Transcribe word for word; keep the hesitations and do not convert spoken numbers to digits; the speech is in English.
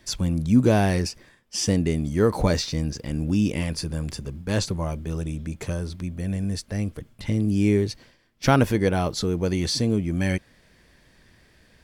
It's when you guys send in your questions and we answer them to the best of our ability, because we've been in this thing for ten years trying to figure it out. So whether you're single, you're married,